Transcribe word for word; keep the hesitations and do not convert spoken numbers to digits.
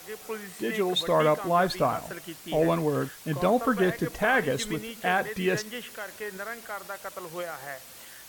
Digital Startup Lifestyle, all one word. And don't forget to tag us with at D S.